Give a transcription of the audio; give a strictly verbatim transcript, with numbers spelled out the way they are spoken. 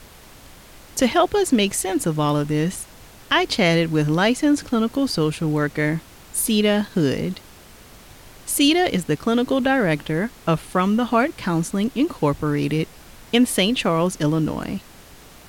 To help us make sense of all of this, I chatted with licensed clinical social worker Sita Hood. Sita is the clinical director of From the Heart Counseling Incorporated in Saint Charles, Illinois.